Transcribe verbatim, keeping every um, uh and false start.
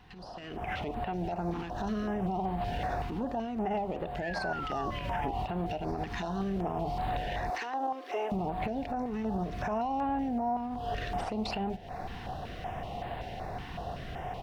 Trinkum Baramanakaimo, would I marry the president? Trinkum Baramanakaimo, Kaimo, Kaimo, Kildo, Kaimo, Sim Slam.